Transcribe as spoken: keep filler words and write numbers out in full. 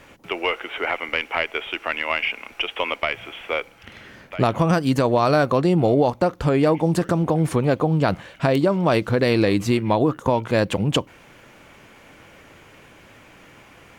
the workers who haven't been paid their superannuation, just on the basis that。嗱，昆克爾就話咧，嗰啲冇獲得退休公積金供款嘅工人係因為佢哋嚟自某一個嘅種族。